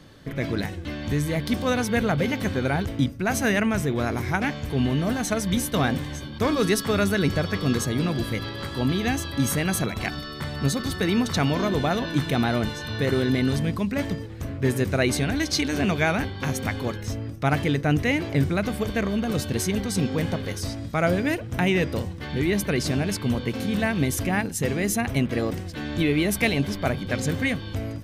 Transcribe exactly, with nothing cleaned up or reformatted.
Espectacular. Desde aquí podrás ver la bella catedral y plaza de armas de Guadalajara como no las has visto antes. Todos los días podrás deleitarte con desayuno buffet, comidas y cenas a la carta. Nosotros pedimos chamorro adobado y camarones, pero el menú es muy completo. Desde tradicionales chiles de nogada hasta cortes. Para que le tanteen, el plato fuerte ronda los trescientos cincuenta pesos. Para beber hay de todo, bebidas tradicionales como tequila, mezcal, cerveza, entre otros, y bebidas calientes para quitarse el frío.